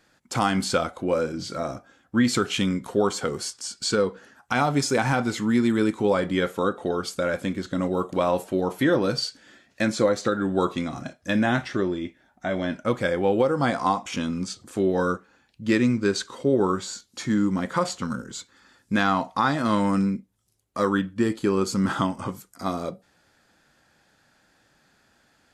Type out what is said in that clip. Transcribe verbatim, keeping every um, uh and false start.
time suck was uh, researching course hosts. So I obviously, I have this really, really cool idea for a course that I think is going to work well for Fearless. And so I started working on it. And naturally, I went, okay, well, what are my options for getting this course to my customers? Now, I own a ridiculous amount of uh,